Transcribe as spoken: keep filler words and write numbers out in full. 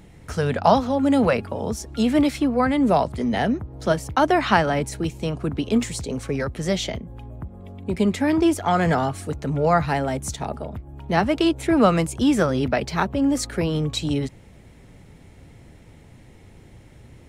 Include all home and away goals, even if you weren't involved in them, plus other highlights we think would be interesting for your position. You can turn these on and off with the More Highlights toggle. Navigate through moments easily by tapping the screen to use